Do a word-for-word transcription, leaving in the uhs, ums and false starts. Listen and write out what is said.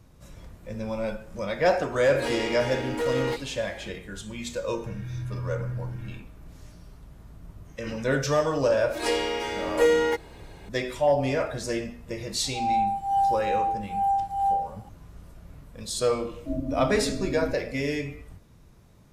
And then when I when I got the Rev gig, I had been playing with the Shack Shakers. We used to open for the Reverend Morgan Heat. And when their drummer left, um, they called me up because they, they had seen me play opening for them. And so I basically got that gig